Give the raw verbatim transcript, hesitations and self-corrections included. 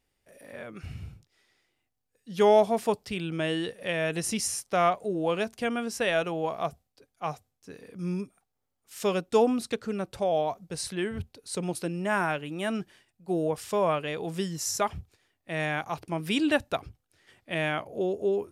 Eh, jag har fått till mig eh, det sista året kan man väl säga då att, att m- för att de ska kunna ta beslut så måste näringen gå före och visa eh, att man vill detta. Eh, och, och